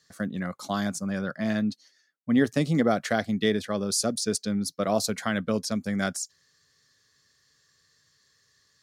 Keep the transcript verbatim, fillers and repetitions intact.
different, you know, clients on the other end. When you're thinking about tracking data through all those subsystems, but also trying to build something that's